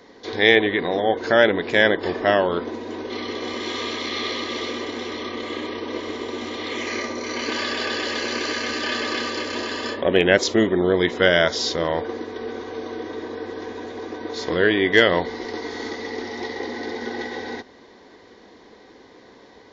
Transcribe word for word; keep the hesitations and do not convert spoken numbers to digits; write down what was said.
And you're getting all kind of mechanical power. I mean, that's moving really fast, so so there you go.